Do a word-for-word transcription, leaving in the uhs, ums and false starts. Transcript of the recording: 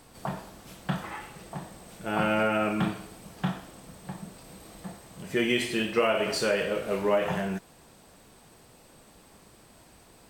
Um, if you're used to driving, say, a, a right-hand